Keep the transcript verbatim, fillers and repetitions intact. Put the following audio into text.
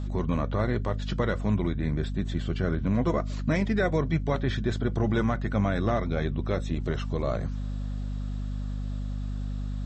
Coordonatoare, participarea Fondului de Investiții Sociale din Moldova, înainte de a vorbi poate și despre problematica mai largă a educației preșcolare.